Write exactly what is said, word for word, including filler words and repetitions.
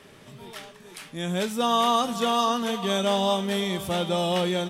یه هزار جان گرامی فدای